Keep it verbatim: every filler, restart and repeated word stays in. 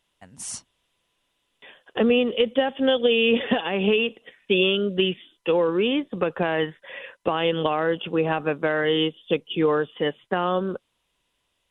I mean, it definitely, I hate seeing these stories because by and large, we have a very secure system